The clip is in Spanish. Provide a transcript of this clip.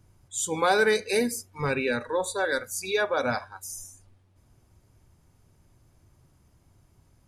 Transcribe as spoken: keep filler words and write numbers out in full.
Su madre es María Rosa García Barajas.